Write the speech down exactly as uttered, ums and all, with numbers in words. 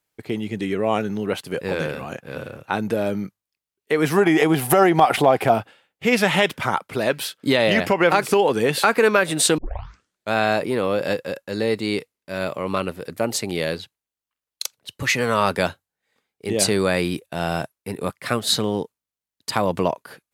and you can do your iron and all the rest of it yeah, on it, right? Yeah. And um, it was really, it was very much like a, here's a head pat, plebs. Yeah, yeah. You probably haven't I, thought of this. I can imagine some, uh, you know, a, a lady uh, or a man of advancing years is pushing an Aga into yeah. a uh, into a council tower block